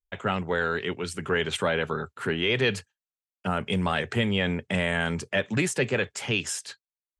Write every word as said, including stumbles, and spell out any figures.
background where it was the greatest ride ever created, um, in my opinion. And at least I get a taste